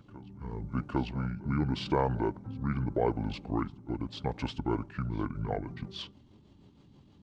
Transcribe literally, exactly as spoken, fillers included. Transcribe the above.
uh, because we, we understand that reading the Bible is great, but it's not just about accumulating knowledge. It's